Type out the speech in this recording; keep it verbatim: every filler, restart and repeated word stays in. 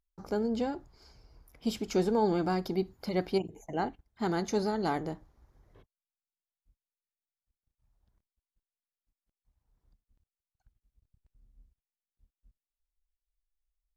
Saklanınca hiçbir çözüm olmuyor. Belki bir terapiye gitseler hemen çözerlerdi.